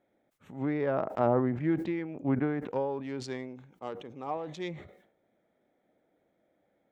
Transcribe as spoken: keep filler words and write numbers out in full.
We are a review team. We do it all using our technology.